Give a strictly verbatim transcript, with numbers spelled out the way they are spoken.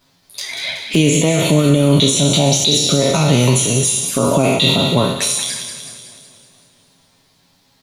He is therefore known to sometimes disparate audiences for quite different works.